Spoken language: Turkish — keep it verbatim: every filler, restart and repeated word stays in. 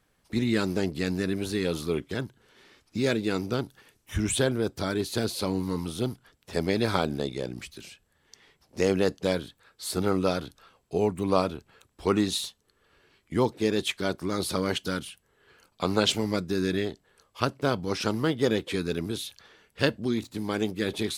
Bir yandan genlerimize yazılırken diğer yandan türsel ve tarihsel savunmamızın temeli haline gelmiştir. Devletler, sınırlar, ordular, polis, yok yere çıkartılan savaşlar, anlaşma maddeleri, hatta boşanma gerekçelerimiz hep bu ihtimalin gerçek